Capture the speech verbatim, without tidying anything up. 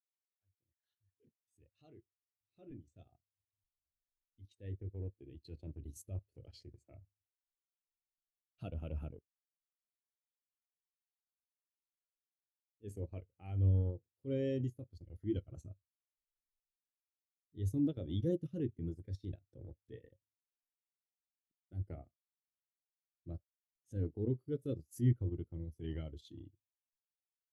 失礼、春、春にさ、行きたいところってね、一応ちゃんとリストアップとかしててさ、春、春、春。え、そう、春。あのーこれリストアップしたのが冬だからさ、いや、その中で意外と春って難しいなって思って、なんか、まあ、最後ご、ろくがつだと梅雨被る可能性があるし、